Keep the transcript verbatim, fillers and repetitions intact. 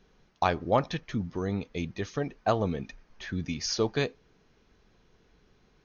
I wanted to bring a different element to the soca